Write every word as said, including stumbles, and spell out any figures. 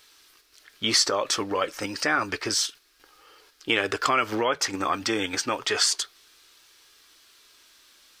you start to write things down, because, you know, the kind of writing that I'm doing is not just